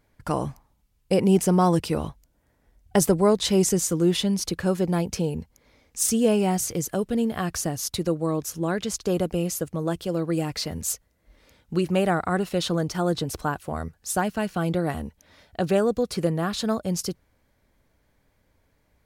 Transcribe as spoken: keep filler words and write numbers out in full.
It needs a molecule. As the world chases solutions to COVID nineteen, C A S is opening access to the world's largest database of molecular reactions. We've made our artificial intelligence platform, SciFi Finder N, available to the National Institute